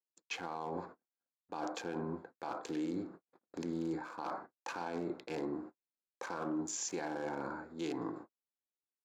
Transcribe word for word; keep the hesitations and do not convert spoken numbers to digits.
Chow, Barton, Barkley, Lee Hak Tai, and Tham Sien Yen.